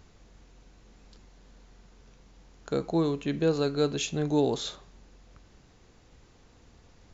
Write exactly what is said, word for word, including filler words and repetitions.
какой у тебя загадочный голос